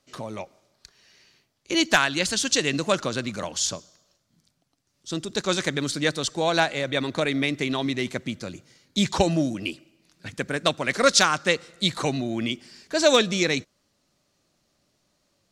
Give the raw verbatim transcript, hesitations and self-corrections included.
In Italia sta succedendo qualcosa di grosso. Sono tutte cose che abbiamo studiato a scuola e abbiamo ancora in mente i nomi dei capitoli. I comuni. Dopo le crociate, i comuni. Cosa vuol dire?